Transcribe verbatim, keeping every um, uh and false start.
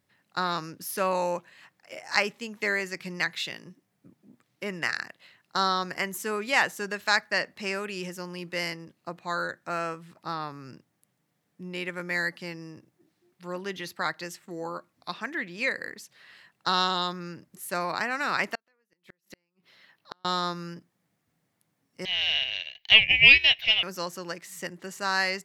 Um, so I think there is a connection in that. Um, and so, yeah, so the fact that peyote has only been a part of um, Native American religious practice for a hundred years. Um, so I don't know. I thought that was interesting. Um, it, uh, one that kind of, it was also like synthesized